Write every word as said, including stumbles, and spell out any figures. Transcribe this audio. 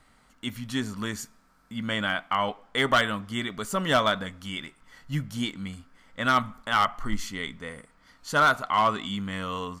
if you just listen, you may not. All, everybody don't get it, but some of y'all like to get it. You get me, and I I appreciate that. Shout out to all the emails,